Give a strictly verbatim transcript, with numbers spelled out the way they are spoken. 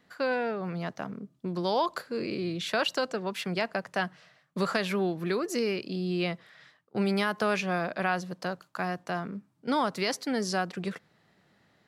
у меня там блог и еще что-то. В общем, я как-то выхожу в люди, и у меня тоже развита какая-то, ну, ответственность за других людей.